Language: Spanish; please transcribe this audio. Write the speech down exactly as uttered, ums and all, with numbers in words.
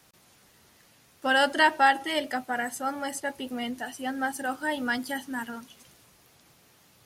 Por otra parte, el caparazón muestra pigmentación más roja y manchas marrones.